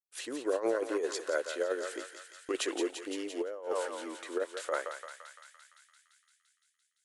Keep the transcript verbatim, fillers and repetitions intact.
few wrong ideas about geography, which it would be well for you to rectify.